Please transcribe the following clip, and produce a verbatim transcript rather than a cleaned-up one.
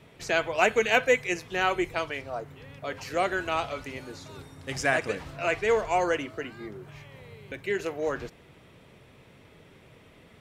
example, like when Epic is now becoming like a juggernaut of the industry. Exactly. Like, they, like they were already pretty huge. But Gears of War just